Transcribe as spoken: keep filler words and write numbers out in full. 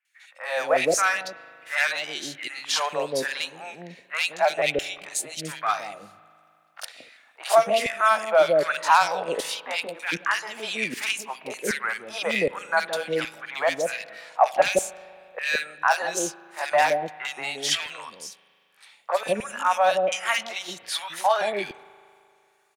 Äh, Website werde ich in den Shownotes verlinken. Denkt an, der Krieg ist nicht vorbei. Ich freue mich wie immer über Kommentare und Feedback über alle Wege, Facebook, Instagram, E-Mail und natürlich auch über die Website. Auch das ähm, alles vermerkt in den Shownotes. Kommen wir nun aber inhaltlich zur Folge.